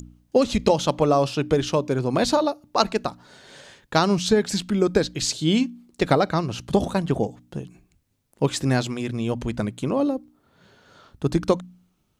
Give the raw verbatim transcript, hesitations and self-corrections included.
Όχι τόσα πολλά όσο οι περισσότεροι εδώ μέσα, αλλά αρκετά. Κάνουν σεξ στις πιλωτές. Ισχύει και καλά κάνουν. Το έχω κάνει κι εγώ. Όχι στη Νέα Σμύρνη όπου ήταν εκείνο, αλλά το TikTok